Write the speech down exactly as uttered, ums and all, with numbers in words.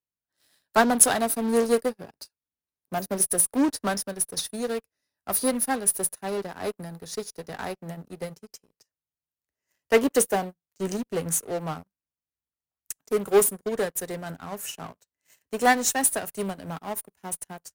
weil man zu einer Familie gehört. Manchmal ist das gut, manchmal ist das schwierig. Auf jeden Fall ist das Teil der eigenen Geschichte, der eigenen Identität. Da gibt es dann die Lieblingsoma, den großen Bruder, zu dem man aufschaut, die kleine Schwester, auf die man immer aufgepasst hat,